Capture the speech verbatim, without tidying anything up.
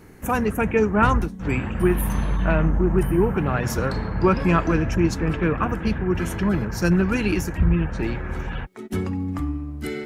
I find if I go round the street with, um, with, with the organiser, working out where the tree is going to go, other people will just join us, and there really is a community.